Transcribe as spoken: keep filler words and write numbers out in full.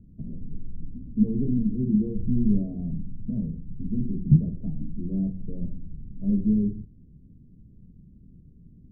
You know, we're getting ready to go through, uh, well, we've been through some tough times. We lost uh, R J